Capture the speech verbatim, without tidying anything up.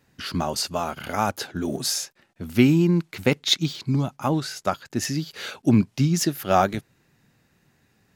Schmaus war ratlos. Wen quetsch ich nur aus, dachte sie sich, um diese Frage